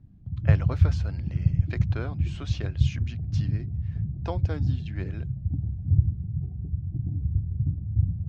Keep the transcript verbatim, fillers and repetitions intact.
Elle refaçonne les vecteurs du social subjectivé tant individuel